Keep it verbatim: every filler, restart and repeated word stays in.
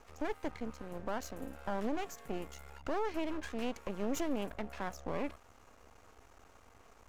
click the Continue button. On the next page, go ahead and create a username and password.